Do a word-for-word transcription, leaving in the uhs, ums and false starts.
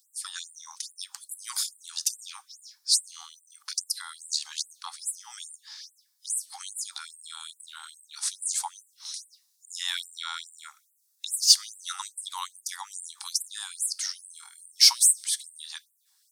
enfin, il y a ni au ni au ni au ni au effectivement, sinon, peut-être que j'imagine pas effectivement, mais il comment dire, de, il, il, il a fait dix fois mieux. Et euh, il, il, effectivement, il y en a qui dans le quarante minutes, c'est toujours une chance, puisque il y a